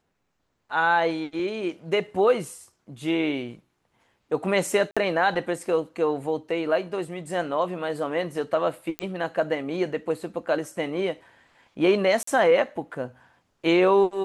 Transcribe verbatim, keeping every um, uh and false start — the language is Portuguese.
Aí, depois de. Eu comecei a treinar, depois que eu, que eu voltei lá em dois mil e dezenove, mais ou menos. Eu tava firme na academia, depois fui pra calistenia. E aí, nessa época, eu